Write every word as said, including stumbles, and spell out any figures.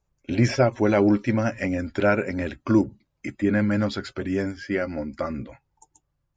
Lisa fue la última en entrar en el club y tiene menos experiencia montando.